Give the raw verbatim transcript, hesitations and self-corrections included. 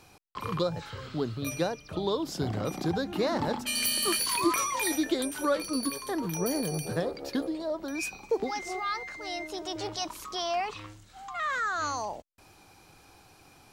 But when he got close enough to the cat, he became frightened and ran back to the others. What's wrong, Clancy? Did you get scared? No.